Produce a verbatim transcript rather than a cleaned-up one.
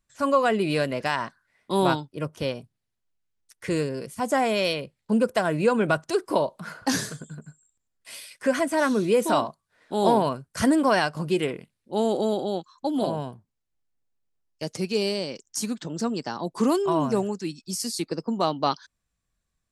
선거관리위원회가 막 어. 이렇게 그 사자의 공격당할 위험을 막 뚫고 그 한 사람을 위해서 어, 어. 어, 가는 거야, 거기를. 어, 어, 어. 어머. 어. 야, 되게 지극정성이다. 어, 그런 어. 경우도 이- 있을 수 있거든. 그럼 막, 막